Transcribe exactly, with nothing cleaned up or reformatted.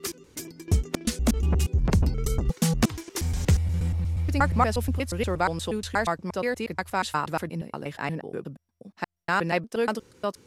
Mark Mark of een Britse waar ons zo schaars markt met de vaak vaak vaak in de alleen een op. Hij benijdt druk aan dat